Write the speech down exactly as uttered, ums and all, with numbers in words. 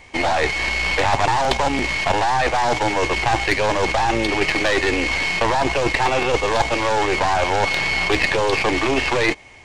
Right. We have an album, a live album of the Plastic Ono Band, which we made in Toronto, Canada, the Rock and Roll Revival, which goes from Blue Suede